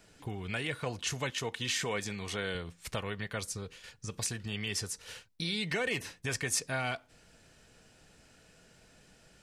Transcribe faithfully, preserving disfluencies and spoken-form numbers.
наехал чувачок, еще один, уже второй, мне кажется, за последний месяц, и говорит, дескать,